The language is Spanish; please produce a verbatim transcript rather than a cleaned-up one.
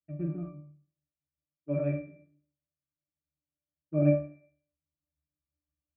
Correcto, correcto.